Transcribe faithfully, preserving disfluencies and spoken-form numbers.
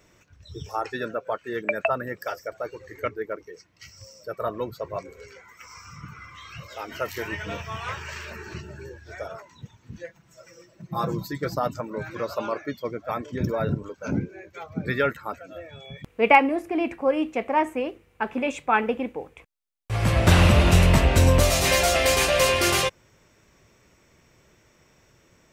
Bharatiya Janata party एक नेता नहीं, एक कार्यकर्ता को टिकट दे करके चतरा लोकसभा में सांसद के रूप में उतारा और उसी के साथ हम लोग पूरा समर्पित होकर काम किए, जो आज हम लोग का रिजल्ट हाथ में। वे टाइम न्यूज़ के लिए इटखोरी चतरा से अखिलेश पांडे की रिपोर्ट।